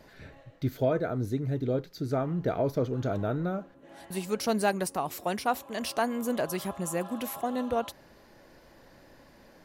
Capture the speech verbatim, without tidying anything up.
Die Freude am Singen hält die Leute zusammen, der Austausch untereinander. Also ich würde schon sagen, dass da auch Freundschaften entstanden sind. Also ich habe eine sehr gute Freundin dort.